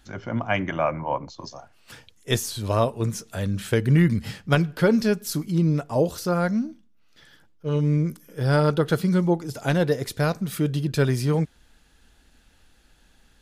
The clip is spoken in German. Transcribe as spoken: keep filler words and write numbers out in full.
F M eingeladen worden zu sein. Es war uns ein Vergnügen. Man könnte zu Ihnen auch sagen, ähm, Herr Doktor Finkelnburg ist einer der Experten für Digitalisierung.